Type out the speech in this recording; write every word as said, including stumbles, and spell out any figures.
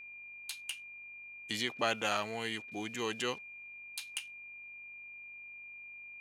Ìyípadà àwọn ipò ojú ọjọ́.